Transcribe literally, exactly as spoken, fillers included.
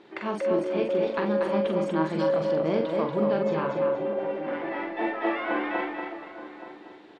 Carsten täglich eine Zeitungsnachricht aus der Welt vor hundert Jahren.